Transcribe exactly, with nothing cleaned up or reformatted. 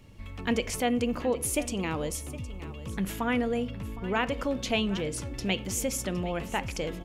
and extending court sitting hours. And finally, radical changes to make the system more effective,